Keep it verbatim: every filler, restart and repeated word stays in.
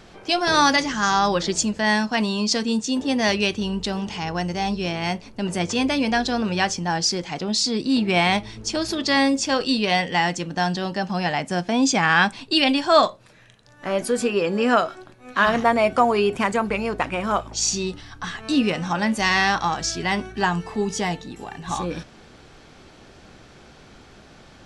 听众朋友大家好，我是庆芬，欢迎您收听今天的乐听中台湾的单元。那么在今天单元当中，那么邀请到的是台中市议员邱素贞邱议员来到节目当中跟朋友来做分享。议员你好。哎，主持人你好。啊，咱的各位听众朋友大家好。是啊，议员吼，咱知影哦，是咱南区这的议员吼。